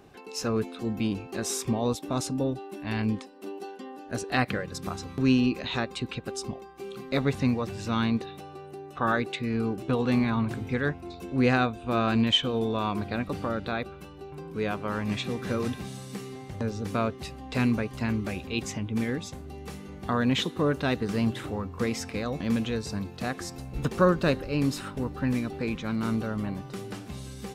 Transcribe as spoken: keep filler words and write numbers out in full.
so it will be as small as possible and as accurate as possible. We had to keep it small. Everything was designed prior to building on a computer. We have uh, initial uh, mechanical prototype. We have our initial code. It's about ten by ten by eight centimeters. Our initial prototype is aimed for grayscale images and text. The prototype aims for printing a page in under a minute.